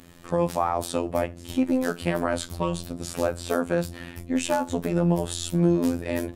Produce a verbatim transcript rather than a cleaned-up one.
profile. So by keeping your camera as close to the sled surface, your shots will be the most smooth and